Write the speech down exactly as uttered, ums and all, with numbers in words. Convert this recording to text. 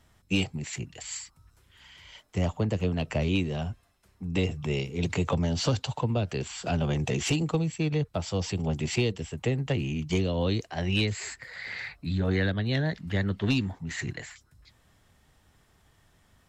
diez misiles. Te das cuenta que hay una caída desde el que comenzó estos combates a noventa y cinco misiles, pasó a cincuenta y siete, setenta y llega hoy a diez, y hoy a la mañana ya no tuvimos misiles.